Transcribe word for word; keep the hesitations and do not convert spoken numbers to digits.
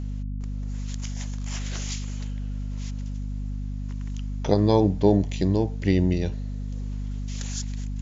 канал дом кино премия